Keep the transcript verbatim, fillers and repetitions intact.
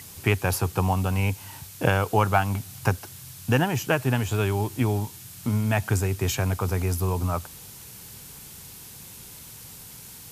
Péter szokta mondani, Orbán, tehát, de nem is, lehet, hogy nem is az a jó, jó megközelítése ennek az egész dolognak.